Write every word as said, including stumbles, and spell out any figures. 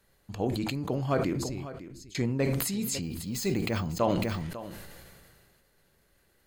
普已經公開表示全力支持以色列嘅行動。